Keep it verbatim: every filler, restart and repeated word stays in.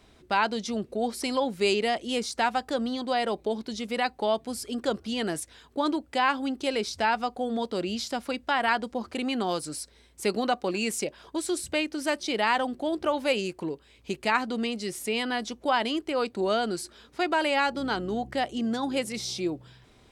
de um curso em Louveira e estava a caminho do aeroporto de Viracopos, em Campinas, quando o carro em que ele estava com o motorista foi parado por criminosos. Segundo a polícia, os suspeitos atiraram contra o veículo. Ricardo Mendes Sena, de quarenta e oito anos, foi baleado na nuca e não resistiu.